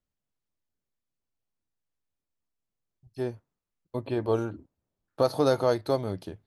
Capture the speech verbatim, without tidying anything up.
Ok, ok, bon, je- pas trop d'accord avec toi, mais ok.